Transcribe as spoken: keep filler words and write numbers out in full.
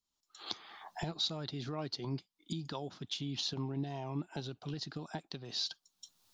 Outside his writing, Egolf achieved some renown as a political activist.